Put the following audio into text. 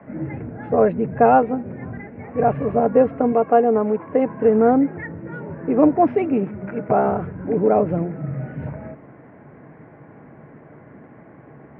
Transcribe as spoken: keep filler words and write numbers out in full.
Pessoas de casa, graças a Deus estamos batalhando há muito tempo, treinando, e vamos conseguir ir para o Ruralzão.